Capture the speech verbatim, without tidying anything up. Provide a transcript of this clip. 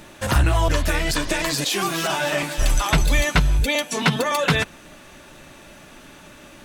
I know the things, the things that you like. I whip, whip from rolling.